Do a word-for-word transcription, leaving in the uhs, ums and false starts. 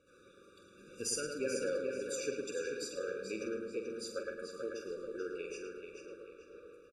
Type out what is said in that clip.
The Santiago and its tributaries are a major impetus for agricultural irrigation.